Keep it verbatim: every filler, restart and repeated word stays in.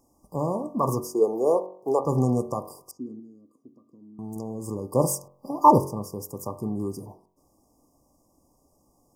E, bardzo przyjemnie. Na pewno nie tak przyjemnie jak chłopakom z Lakers, ale wciąż jest to całkiem miły dzień.